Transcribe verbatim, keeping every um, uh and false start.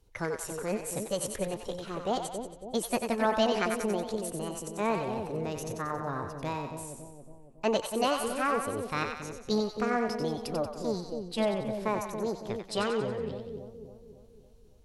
Consequence of this prolific habit is that the robin has to make its nest earlier than most of our wild birds. And its nest has, in fact, been found near Torquay during the first week of January.